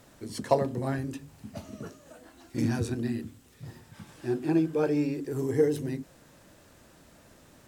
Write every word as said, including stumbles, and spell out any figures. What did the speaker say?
who's colorblind, he has a need. And anybody who hears me